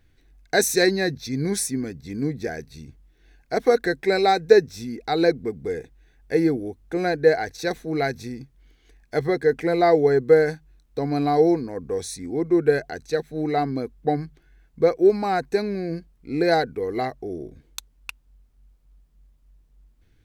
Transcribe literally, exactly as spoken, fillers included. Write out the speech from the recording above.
Esiae nye dzinu si me dzinu dzeadzi. Eƒe keklẽ la de dzi ale gbegbe eye wòklẽ ɖe atsiaƒu la dzi. Eƒe keklẽ la wɔe be tɔmelãwo nɔ ɖɔ si woɖo ɖe atsiaƒu la me kpɔm be womate ŋu léa ɖɔ la o.